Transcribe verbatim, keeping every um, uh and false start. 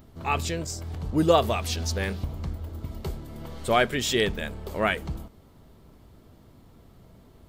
options. We love options, man. So I appreciate that. All right.